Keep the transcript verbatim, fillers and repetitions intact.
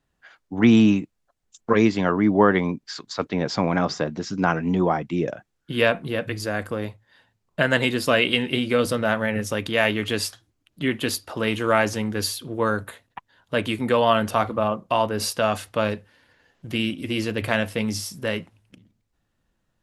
rephrasing or rewording something that someone else said. This is not a new idea. Yep, yep, exactly. And then he just like he goes on that rant. It's like, yeah, you're just you're just plagiarizing this work. Like you can go on and talk about all this stuff, but the these are the kind of things that